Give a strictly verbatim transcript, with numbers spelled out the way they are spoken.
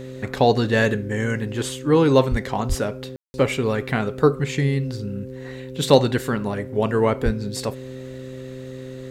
like Call of the Dead and Moon, and just really loving the concept, especially like kind of the perk machines and just all the different like wonder weapons and stuff.